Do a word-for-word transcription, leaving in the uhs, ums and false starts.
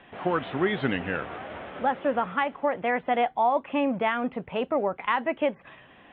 Court's reasoning here. Lester, the high court there said it all came down to paperwork. Advocates